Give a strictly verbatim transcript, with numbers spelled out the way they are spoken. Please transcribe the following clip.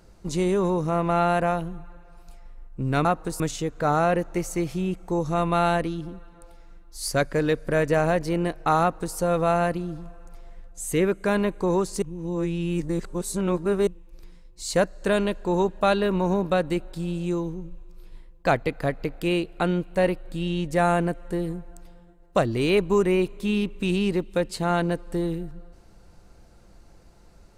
ज्यो हमारा, नमस्कार तिस ही को हमारी, सकल प्रजा जिन आप सवारी, शिवकन को सिहोई हुस्न शत्रन को पल मोह बद कियो, घट घट के अंतर की जानत, भले बुरे की पीर पछानत।